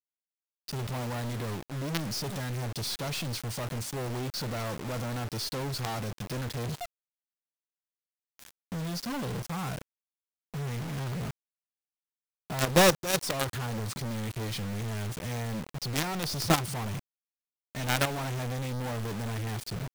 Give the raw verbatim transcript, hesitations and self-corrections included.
to the point where I need to really sit there and have discussions for fucking four weeks about whether or not the stove's hot at the dinner table. I mean, it's totally hot. I mean, I don't know. Uh, that, that's our kind of communication we have, and to be honest, it's not funny. And I don't want to have any more of it than I have to.